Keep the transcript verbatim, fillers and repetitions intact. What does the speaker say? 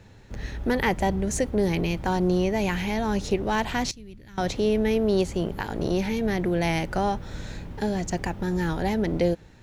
มันอาจจะรู้สึกเหนื่อยในตอนนี้แต่อยากให้ลองคิดว่าถ้าชีวิตเราที่ไม่มีสิ่งเหล่านี้ให้มาดูแลก็เอออาจจะกลับมาเหงาได้เหมือนเดิม